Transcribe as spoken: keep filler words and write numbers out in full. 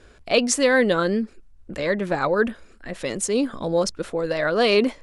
Eggs there are none. They are devoured, I fancy, almost before they are laid.